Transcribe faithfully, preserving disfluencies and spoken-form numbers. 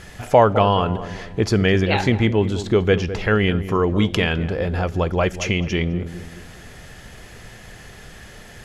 far gone. It's amazing. Yeah. I've seen people just go vegetarian for a weekend and have like life-changing